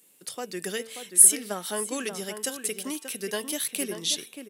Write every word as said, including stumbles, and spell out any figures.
trois degrés, Sylvain Ringot, le directeur technique de Dunkerque L N G.